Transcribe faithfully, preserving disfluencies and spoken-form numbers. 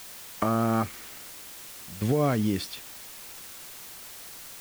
А два есть.